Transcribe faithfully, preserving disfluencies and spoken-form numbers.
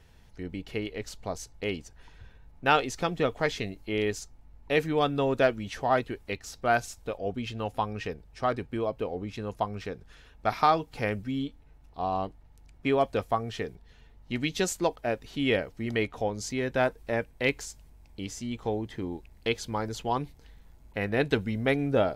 will be kx plus eight. Now it's come to a question is, everyone know that we try to express the original function, try to build up the original function. But how can we uh, build up the function? If we just look at here, we may consider that fx is equal to x minus one, and then the remainder